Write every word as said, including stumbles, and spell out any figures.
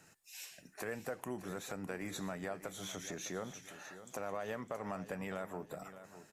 Trenta clubs de senderisme i altres associacions treballen per mantenir la ruta.